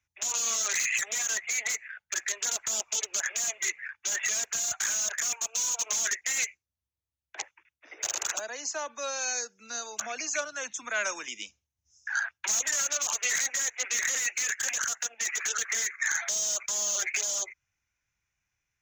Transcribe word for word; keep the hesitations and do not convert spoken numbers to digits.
ټول شمېر رسېږي تر پنځلس سوه پورې زخمیان دي. د شهادت ارقام به نور لوړ شي. رئیس صاحب مالي ځانونه یې څومره اړولي دي؟ مالي ځانونه خو بیخي دا چې بیخي ډېر کلي ختم دي چې هغه چې په